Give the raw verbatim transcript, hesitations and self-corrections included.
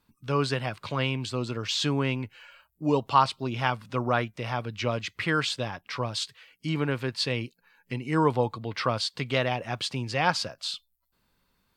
those that have claims, those that are suing, will possibly have the right to have a judge pierce that trust, even if it's a an irrevocable trust, to get at Epstein's assets.